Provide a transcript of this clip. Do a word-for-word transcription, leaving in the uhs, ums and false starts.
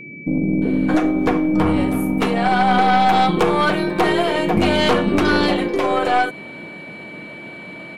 Este amor me quema el corazón.